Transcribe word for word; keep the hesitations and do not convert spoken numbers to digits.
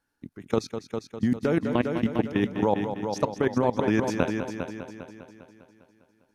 Because, because, because, because you don't like people being wrong. Stop being wrong on the internet.